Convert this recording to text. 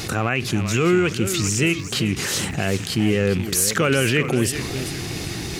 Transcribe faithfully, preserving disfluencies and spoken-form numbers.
Travail qui est dur, qui est physique, qui, euh, qui est euh, psychologique aussi.